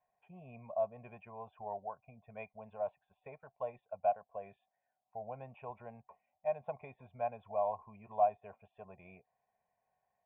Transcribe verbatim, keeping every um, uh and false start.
team of individuals who are working to make Windsor-Essex a safer place, a better place for women, children, and in some cases men as well, who utilize their facility.